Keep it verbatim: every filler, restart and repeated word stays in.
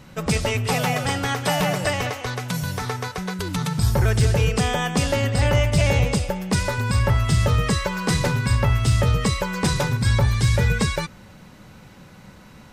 तो के देख ले मैं ना तेरे से रोज बिना दिल धड़के